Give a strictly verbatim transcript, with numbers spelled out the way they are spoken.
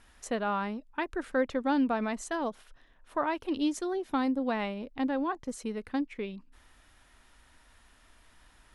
said I. "I prefer to run by myself, for I can easily find the way, and I want to see the country."